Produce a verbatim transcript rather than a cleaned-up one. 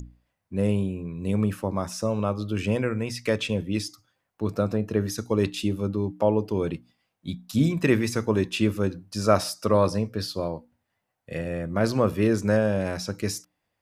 nem nenhuma informação, nada do gênero, nem sequer tinha visto, portanto, a entrevista coletiva do Paulo Autuori. E que entrevista coletiva desastrosa, hein, pessoal? É, mais uma vez, né, essa questão